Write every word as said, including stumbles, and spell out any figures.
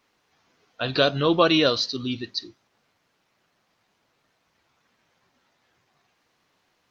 I've got nobody else to leave it to.